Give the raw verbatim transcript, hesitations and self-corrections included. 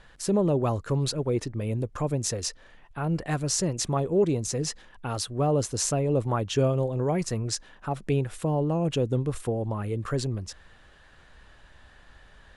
Similar welcomes awaited me in the provinces, and ever since my audiences, as well as the sale of my journal and writings, have been far larger than before my imprisonment.